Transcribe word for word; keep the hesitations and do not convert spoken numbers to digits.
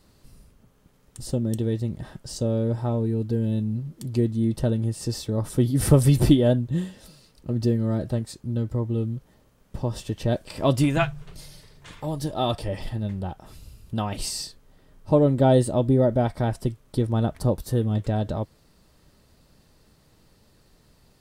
So motivating. So how you're doing? Good. You telling his sister off for you for V P N. I'm doing alright, thanks. No problem. Posture check. I'll do that. I want to. Oh, okay, and then that. Nice. Hold on, guys. I'll be right back. I have to give my laptop to my dad. I'll